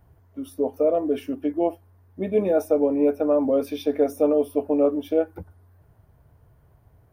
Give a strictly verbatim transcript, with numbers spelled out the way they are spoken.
دوست دخترم به شوخی گفت میدونی عصبانیت من باعث شکستن استخونات میشه؟